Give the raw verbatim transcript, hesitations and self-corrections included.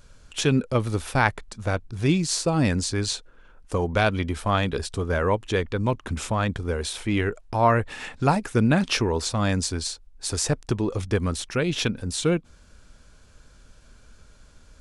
Of the fact that these sciences, though badly defined as to their object and not confined to their sphere, are, like the natural sciences, susceptible of demonstration and certain